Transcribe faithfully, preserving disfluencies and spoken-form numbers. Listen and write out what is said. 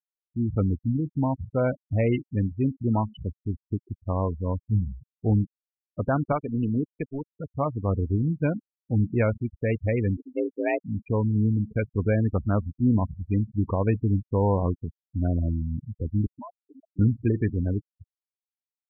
die können Deals machen, hey, wenn du das Interview machst, kannst du das Ticket haben. So. Mhm. Und an diesem Tag hat meine Mutter Geburtstag gehabt, sogar eine Runde. Und ich habe gesagt, hey, wenn du schon niemand kein Problem ist, schnell vorbei, mach das Interview, geh wieder und so. Also, dann habe ich das gemacht. Und geblieben, dann habe ich